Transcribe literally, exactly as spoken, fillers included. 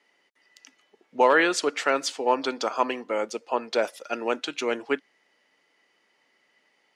Warriors were transformed into hummingbirds upon death and went to join Whitbee's